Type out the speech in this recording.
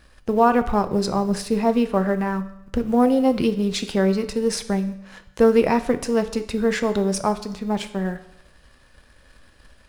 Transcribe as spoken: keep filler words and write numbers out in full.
The water pot was almost too heavy for her now, but morning and evening she carried it to the spring, though the effort to lift it to her shoulder was often too much for her.